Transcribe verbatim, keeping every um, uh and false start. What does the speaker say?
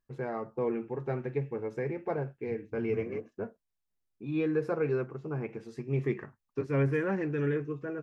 O sea, todo lo importante que fue esa serie para que él saliera en esta y el desarrollo de personaje que eso significa. Entonces, a veces a la gente no les gustan las